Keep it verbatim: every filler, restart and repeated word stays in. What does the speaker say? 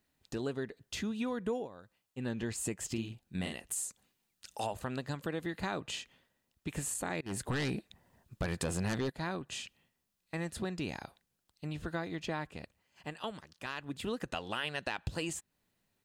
delivered to your door in under sixty minutes. All from the comfort of your couch. Because society is great, but it doesn't have your couch. And it's windy out. And you forgot your jacket. And oh my God, would you look at the line at that place?